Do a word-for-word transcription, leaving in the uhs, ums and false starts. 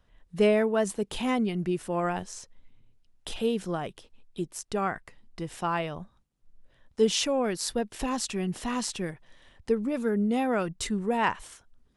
There was the canyon before us, cave-like its dark defile. The shores swept faster and faster, the river narrowed to wrath.